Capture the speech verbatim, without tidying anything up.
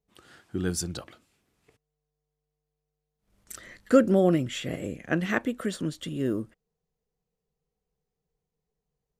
who lives in Dublin. Good morning, Shay, and happy Christmas to you.